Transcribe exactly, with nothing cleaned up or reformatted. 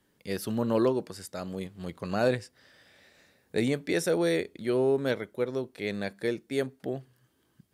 Es un monólogo, pues está muy, muy con madres. De ahí empieza, güey. Yo me recuerdo que en aquel tiempo